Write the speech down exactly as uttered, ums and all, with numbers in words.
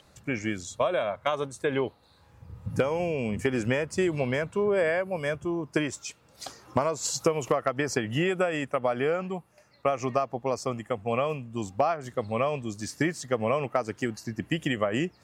prejuízos. Olha, a casa destelhou. Então, infelizmente, o momento é um momento triste. Mas nós estamos com a cabeça erguida e trabalhando para ajudar a população de Campo Mourão, dos bairros de Campo Mourão, dos distritos de Campo Mourão, no caso aqui o distrito de Pique e Ivaí.